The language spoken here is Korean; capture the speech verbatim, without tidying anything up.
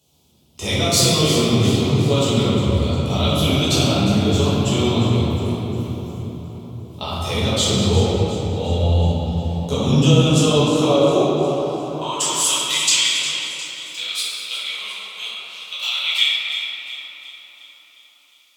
대각선으로 이루는 것을 도와준다고 합니다. 바람 소리도 잘 안 들려서 조용하고요. 아, 대각선도 어, 그러니까 운전석하고 어, 조수석 뒷자리 대각선 딱 열어놓으면 바람이